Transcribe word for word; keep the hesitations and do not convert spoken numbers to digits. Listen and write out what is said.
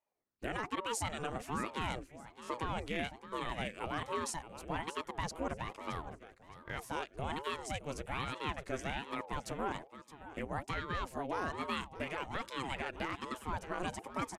They're not going to be sending number four again. They're going to get, you know, like a lot of was wanting to get the best quarterback available. I thought going to get Zig was a great idea because they were built to run. It worked out well for a while, and then they, they got lucky and they got back in the fourth row. That's a complete